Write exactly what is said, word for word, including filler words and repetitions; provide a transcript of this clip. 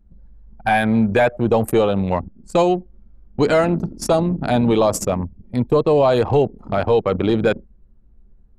and that we don't feel anymore. So we earned some and we lost some. In total, I hope, I hope, I believe that